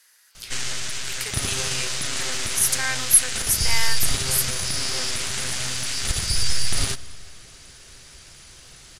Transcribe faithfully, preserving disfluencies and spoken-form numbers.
It could be an external circumstance.